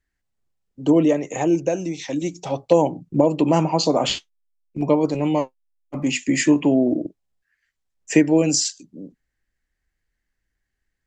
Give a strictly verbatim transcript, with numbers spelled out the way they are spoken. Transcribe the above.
دول يعني هل ده اللي يخليك تحطهم برضه مهما حصل، عشان مجرد ان هم بيش بيشوطوا في بوينتس؟